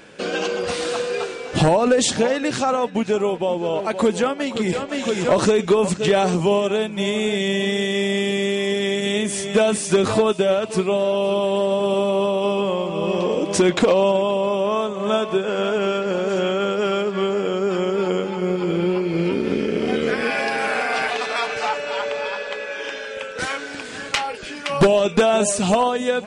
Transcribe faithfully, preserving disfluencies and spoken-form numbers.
حالش خیلی خراب بوده رو بابا. از کجا میگی؟ آخه گفت گهواره نیست دست خودت را تکان نده. با دستهای